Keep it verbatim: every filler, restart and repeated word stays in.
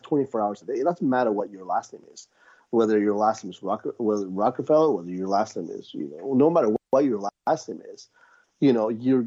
twenty-four hours a day. It doesn't matter what your last name is, whether your last name is Rock- whether Rockefeller, whether your last name is, you know, no matter what your last name is, you know, you're